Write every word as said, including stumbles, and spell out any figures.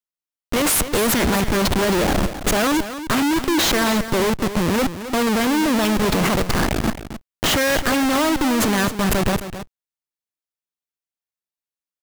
This isn't my first rodeo, so I'm making sure I'm fully prepared by learning the language ahead of time. Sure, I know I can use an app once I get